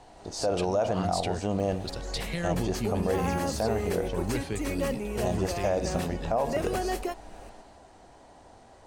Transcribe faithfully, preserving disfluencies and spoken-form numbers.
It's set at eleven now. We'll zoom in just a and just come right into the center here and just add some repel to this.